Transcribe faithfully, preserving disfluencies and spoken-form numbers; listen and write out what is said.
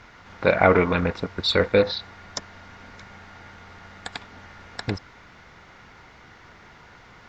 the outer limits of the surface.